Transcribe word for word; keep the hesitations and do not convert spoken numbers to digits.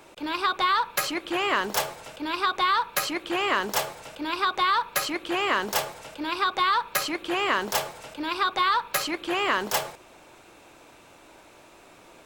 Can I help out? Sure can. Can I help out? Sure can. Can I help out? Sure can. Can I help out? Sure can. Can I help out? Sure can.